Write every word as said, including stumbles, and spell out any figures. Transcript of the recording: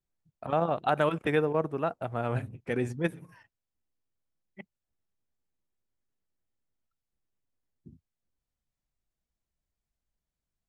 اه انا قلت كده برضو، لا ما ما- كاريزمتي.